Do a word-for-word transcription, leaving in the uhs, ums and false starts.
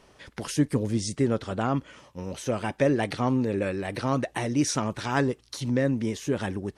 Pour ceux qui ont visité Notre-Dame, on se rappelle la grande, la, la grande allée centrale qui mène bien sûr à l'hôtel.